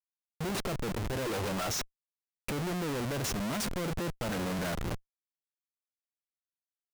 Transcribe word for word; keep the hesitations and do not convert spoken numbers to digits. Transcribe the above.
busca proteger a los demás, queriendo volverse más fuerte para lograrlo.